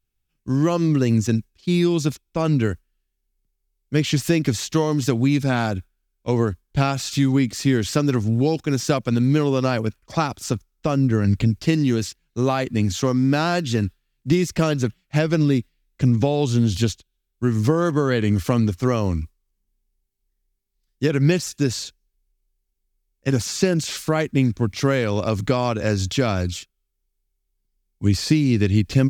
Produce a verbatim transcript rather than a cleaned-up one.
rumblings and peals of thunder. Makes you think of storms that we've had over past few weeks here, some that have woken us up in the middle of the night with claps of thunder and continuous lightning. So imagine these kinds of heavenly convulsions just reverberating from the throne. Yet amidst this, in a sense, frightening portrayal of God as judge, we see that he temporarily